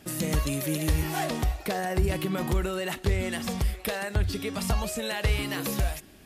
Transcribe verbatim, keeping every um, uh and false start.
Ser divino. Cada día que me acuerdo de las penas, cada noche que pasamos en la arena.